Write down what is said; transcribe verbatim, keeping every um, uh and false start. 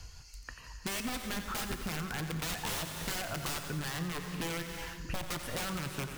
David befriended him, and the boy asked her about the man who cured people's illnesses